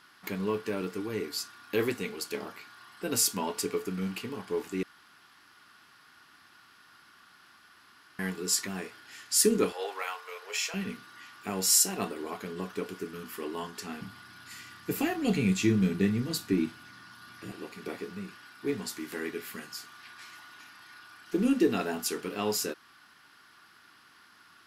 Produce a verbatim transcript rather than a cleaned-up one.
and looked out at the waves. Everything was dark. Then a small tip of the moon came up over the into the sky. Soon the whole round moon was shining. Owl sat on the rock and looked up at the moon for a long time. If I am looking at you, Moon, then you must be uh, looking back at me. We must be very good friends. The moon did not answer, but Owl said,